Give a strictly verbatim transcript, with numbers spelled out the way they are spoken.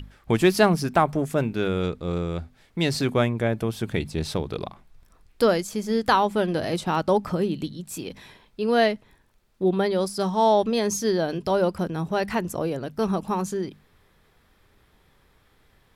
我觉得这样子大部分的呃面试官应该都是可以接受的啦。对，其实大部分的 H R 都可以理解，因为我们有时候面试人都有可能会看走眼了，更何况是